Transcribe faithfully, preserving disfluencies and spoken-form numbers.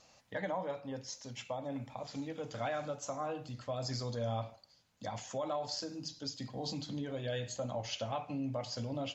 Ja, genau. Wir hatten jetzt in Spanien ein paar Turniere, drei an der Zahl, die quasi so der ja, Vorlauf sind, bis die großen Turniere ja jetzt dann auch starten. Barcelona